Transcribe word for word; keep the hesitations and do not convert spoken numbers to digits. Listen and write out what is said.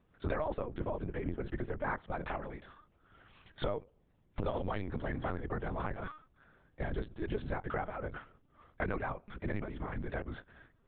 So they're also devolved into babies, but it's because they're backed by the power elite. So with all the whining and complaining, finally they burnt down Lahaina. And just, it just zapped the crap out of it. I have no doubt in anybody's mind that that was